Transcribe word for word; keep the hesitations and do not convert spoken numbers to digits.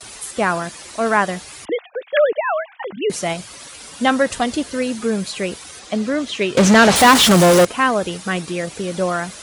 Scour, or rather, you say. Number twenty-three Broome Street. And Broome Street is not a fashionable locality, my dear Theodora.